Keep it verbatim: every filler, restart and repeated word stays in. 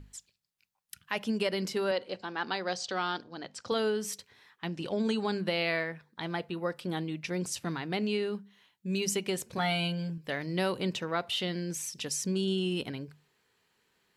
I can get into it if I'm at my restaurant when it's closed. I'm the only one there. I might be working on new drinks for my menu. Music is playing. There are no interruptions, just me and